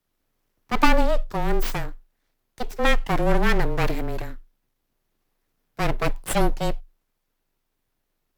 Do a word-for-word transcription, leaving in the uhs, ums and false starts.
पता नहीं कौन सा कितना करोड़वां नंबर है मेरा, पर बच्चों के